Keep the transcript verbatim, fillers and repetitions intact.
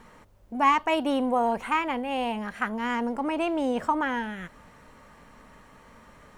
แวะไปดีมเวิร์แค่นั้นเองอะค่ะงานมันก็ไม่ได้มีเข้ามา